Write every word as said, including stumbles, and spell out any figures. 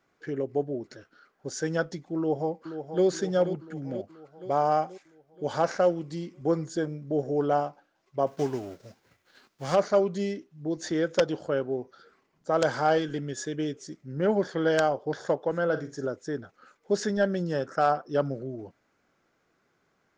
bophelo bo botle, ho senya tikoloho le ho senya botumo ba bohahlaudi bo ntseng bo hola ba poloko. Bohahlaudi bo tshehetsa dikgwebo tsa lehae le mesebetsi, mme ho hloleha ho hlokomela ditsela tsena ho senya menyetla ya moruo.